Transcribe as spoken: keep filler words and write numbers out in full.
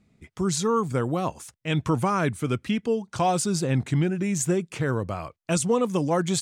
preserve their wealth, and provide for the people, causes, and communities they care about. As one of the largest